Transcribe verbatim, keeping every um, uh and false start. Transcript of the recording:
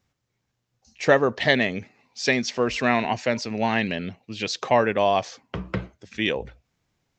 Trevor Penning, Saints first round offensive lineman, was just carted off the field.